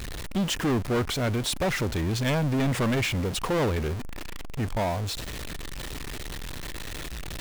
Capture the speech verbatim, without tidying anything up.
Each group works at its specialties and the information that's correlated. He paused.